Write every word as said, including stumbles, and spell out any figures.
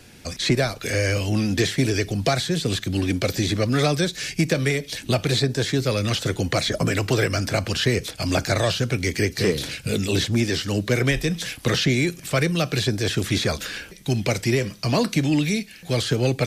Serà eh, un desfile de comparses, dels que vulguin participar amb nosaltres, i també la presentació de la nostra comparsa. Home, no podrem entrar, potser, amb la carrossa, perquè crec que sí. les mides no ho permeten, però sí, farem la presentació oficial. Compartirem amb el qui vulgui qualsevol